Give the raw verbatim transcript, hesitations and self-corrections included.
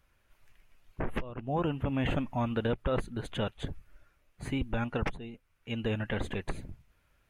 For more information on the debtor's discharge, see bankruptcy in the United States.